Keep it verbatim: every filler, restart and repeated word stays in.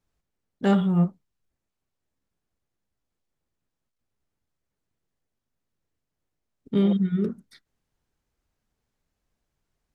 Aham. Uhum.